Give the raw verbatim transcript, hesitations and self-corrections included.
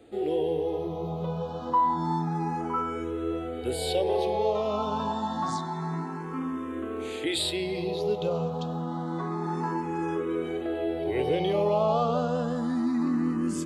Lord, the summer's wise, she sees the dot within your eyes.